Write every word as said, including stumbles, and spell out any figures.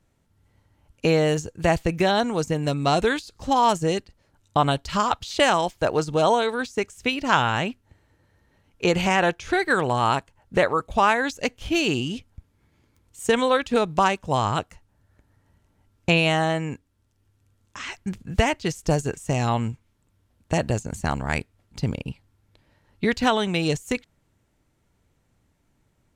is that the gun was in the mother's closet on a top shelf that was well over six feet high. It had a trigger lock that requires a key, similar to a bike lock. And that just doesn't sound, that doesn't sound right to me. You're telling me a six